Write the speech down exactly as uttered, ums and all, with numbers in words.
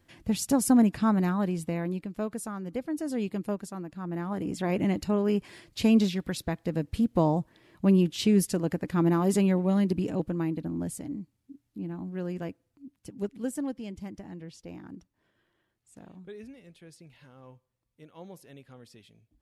there's still so many commonalities there, and you can focus on the differences or you can focus on the commonalities, right? And it totally changes your perspective of people when you choose to look at the commonalities and you're willing to be open-minded and listen, you know, really like to, with, listen with the intent to understand. So, but isn't it interesting how in almost any conversation,